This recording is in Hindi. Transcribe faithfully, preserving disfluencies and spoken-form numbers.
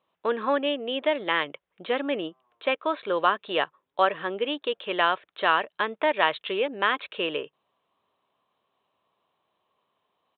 उन्होंने नीदरलैंड, जर्मनी, चेकोस्लोवाकिया और हंगरी के खिलाफ चार अंतर्राष्ट्रीय मैच खेले।